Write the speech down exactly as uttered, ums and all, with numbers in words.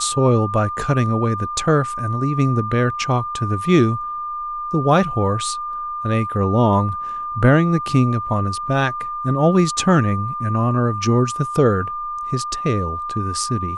soil by cutting away the turf and leaving the bare chalk to the view, the white horse, an acre long, bearing the king upon his back, and always turning, in honor of George the Third, his tail to the city.